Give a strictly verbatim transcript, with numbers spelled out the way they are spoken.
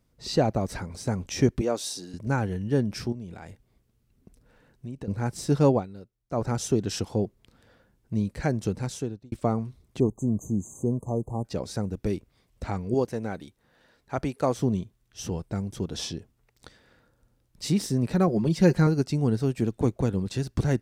下到场上，却不要使那人认出你来。你等他吃喝完了，到他睡的时候，你看准他睡的地方，就进去掀开他脚上的被，躺卧在那里，他必告诉你所当做的事。其实你看到我们一开始看到这个经文的时候，就觉得怪怪的，我们其实不太